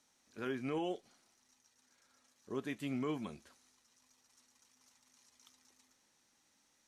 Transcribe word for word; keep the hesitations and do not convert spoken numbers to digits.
there is no rotating movement.